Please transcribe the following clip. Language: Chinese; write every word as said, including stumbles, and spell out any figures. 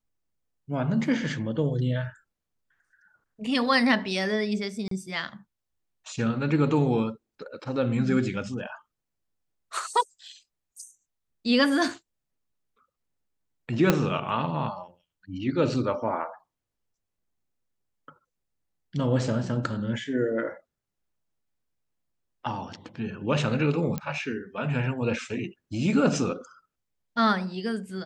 哇，那这是什么动物呢？你可以问一下别的一些信息啊。行，那这个动物呃它的名字有几个字呀？一个字。一个字啊，一个字的话，那我想想，可能是哦，对，我想的这个动物它是完全生活在水里，一个字，嗯，一个字。